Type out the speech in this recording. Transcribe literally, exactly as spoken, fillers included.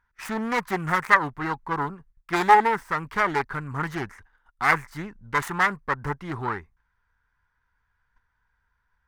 शून्य चिन्हाचा उपयोग करून केलेले संख्या लेखन म्हणजेच आजची दशमान पद्धती होय.